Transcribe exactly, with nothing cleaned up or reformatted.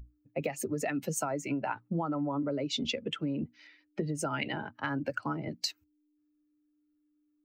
I guess it was emphasizing that one-on-one relationship between the designer and the client.